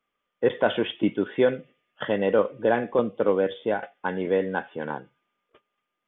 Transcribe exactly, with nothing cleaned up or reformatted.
Esta sustitución generó gran controversia a nivel nacional.